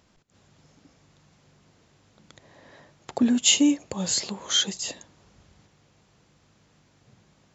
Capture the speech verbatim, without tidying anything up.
включи послушать